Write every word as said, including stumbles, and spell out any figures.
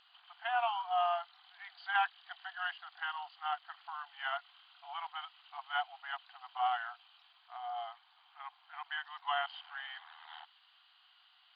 The panel, uh, the exact configuration of the panel is not confirmed yet. A little bit of that will be up to the buyer. Uh, it'll, it'll be a good glass screen.